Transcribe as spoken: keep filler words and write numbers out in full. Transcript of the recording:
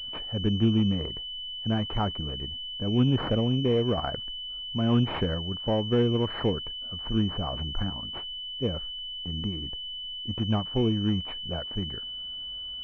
had been duly made, and I calculated that when the settling day arrived, my own share would fall very little short of three thousand pounds, if, indeed, it did not fully reach that figure.